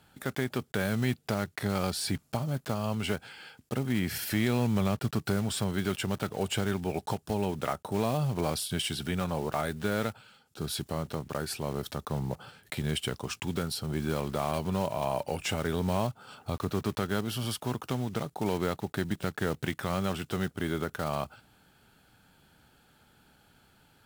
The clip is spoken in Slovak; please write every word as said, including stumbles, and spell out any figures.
tejto témy, tak si pamätám, že prvý film na túto tému som videl, čo ma tak očaril, bol Coppolov Dracula, vlastne ešte s Winonou Ryder. To si pamätám v Bratislave, v takom kine ešte ako študent som videl dávno a očaril ma ako toto. Tak ja by som sa skôr k tomu Draculovi ako keby tak prikláňal, že to mi príde taká